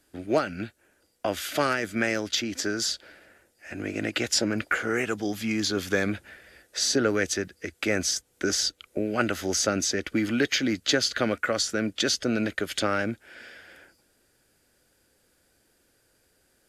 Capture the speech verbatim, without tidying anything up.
one of five male cheetahs, and we're going to get some incredible views of them silhouetted against this wonderful sunset. We've literally just come across them just in the nick of time.